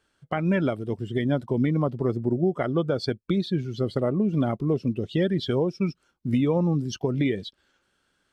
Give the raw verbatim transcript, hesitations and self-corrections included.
Πανέλαβε το χριστουγεννιάτικο μήνυμα του Πρωθυπουργού, καλώντας επίσης τους Αυστραλούς να απλώσουν το χέρι σε όσους βιώνουν δυσκολίες.